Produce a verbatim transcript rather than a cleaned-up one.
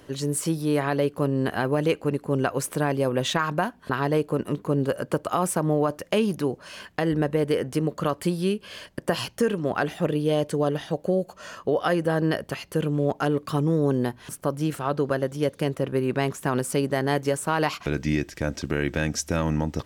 الجنسية عليكم ولائكم يكون لأستراليا ولشعبها، عليكم أنكم تتقاسموا وتأيدوا المبادئ الديمقراطية، تحترموا الحريات والحقوق، وأيضا تحترموا القانون. استضيف عضو بلدية كانتربري بانكستاون السيدة نادية صالح. بلدية كانتربري بانكستاون منطقة